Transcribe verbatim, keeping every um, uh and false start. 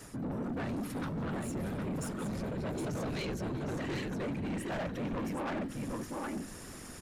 Isso mesmo. Alegria estar aqui nos Morning.